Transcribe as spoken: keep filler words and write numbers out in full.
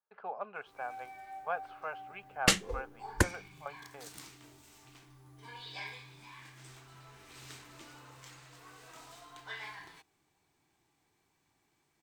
Physical understanding, let's first recap where the pivot point is.